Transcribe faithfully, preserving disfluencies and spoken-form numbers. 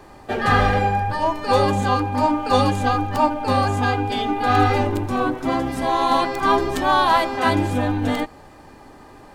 Kokosot, kokosot, kokosot in Wald, kokosot am Schad, tanzen mit.